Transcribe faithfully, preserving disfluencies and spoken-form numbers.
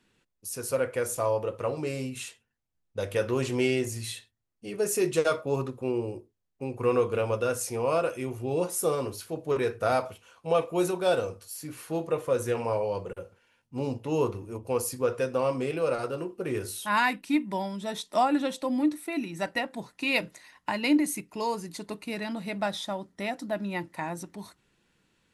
Se a senhora quer essa obra para um mês, daqui a dois meses, e vai ser de acordo com, com o cronograma da senhora, eu vou orçando. Se for por etapas, uma coisa eu garanto: se for para fazer uma obra num todo, eu consigo até dar uma melhorada no preço. Ai, que bom. Já, est- olha, já estou muito feliz. Até porque, além desse closet, eu estou querendo rebaixar o teto da minha casa,